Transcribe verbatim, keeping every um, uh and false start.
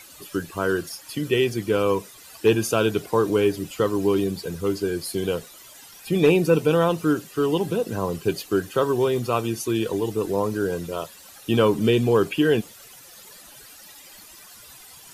Pittsburgh Pirates. Two days ago, they decided to part ways with Trevor Williams and Jose Osuna. Two names that have been around for, for a little bit now in Pittsburgh. Trevor Williams, obviously, a little bit longer and, uh, you know, made more appearance.